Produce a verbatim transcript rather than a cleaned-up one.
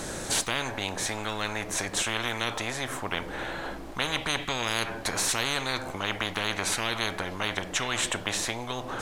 stand being single, and it's it's really not easy for them. Many people had a say in it. Maybe they decided, they made a choice to be single.